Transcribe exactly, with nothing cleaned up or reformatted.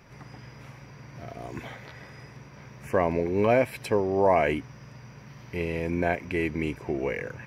um, from left to right, and that gave me cool air.